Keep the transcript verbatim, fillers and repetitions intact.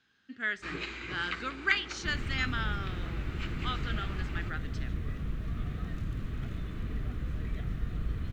person, the Great Shazamo, also known as my brother Tim.